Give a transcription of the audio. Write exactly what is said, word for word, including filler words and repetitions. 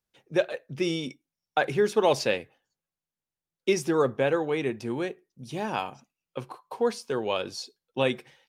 The the uh, here's what I'll say. Is there a better way to do it? Yeah, of c course there was. Like